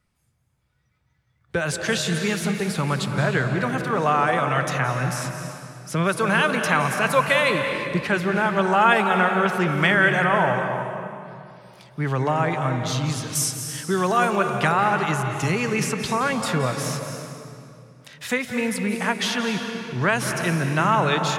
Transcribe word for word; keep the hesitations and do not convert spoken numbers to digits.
But as Christians, we have something so much better. We don't have to rely on our talents. Some of us don't have any talents. That's okay, because we're not relying on our earthly merit at all. We rely on Jesus. We rely on what God is daily supplying to us. Faith means we actually rest in the knowledge